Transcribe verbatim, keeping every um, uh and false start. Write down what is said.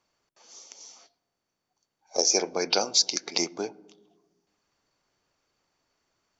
азербайджанские клипы